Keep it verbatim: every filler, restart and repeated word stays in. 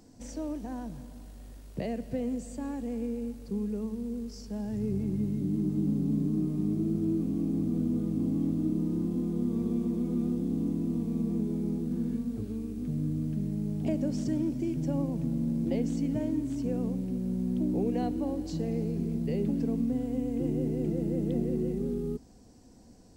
Sola per pensare, tu lo sai. Ed ho sentito nel silenzio una voce dentro me.